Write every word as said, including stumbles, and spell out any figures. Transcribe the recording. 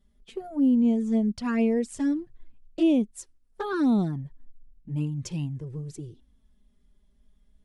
Chewing isn't tiresome. It's fun, maintained the Woozy.